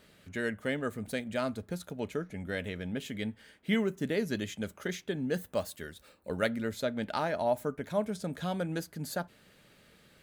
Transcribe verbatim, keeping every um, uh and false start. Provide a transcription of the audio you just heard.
Jared Kramer from Saint John's Episcopal Church in Grand Haven, Michigan, here with today's edition of Christian Mythbusters, a regular segment I offer to counter some common misconceptions.